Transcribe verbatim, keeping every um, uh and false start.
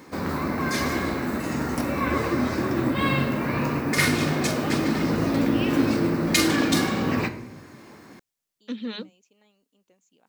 y Ujú. medicina in- intensiva.